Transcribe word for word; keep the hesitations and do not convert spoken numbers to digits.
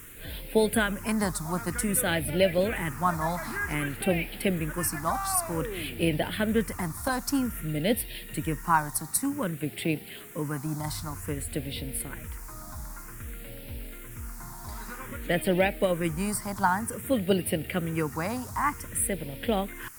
Full-time ended with the two sides level at one all, and Thembinkosi Lodge scored in the one hundred thirteenth minute to give Pirates a two one victory over the National First Division side. That's a wrap of our news headlines. A full bulletin coming your way at seven o'clock.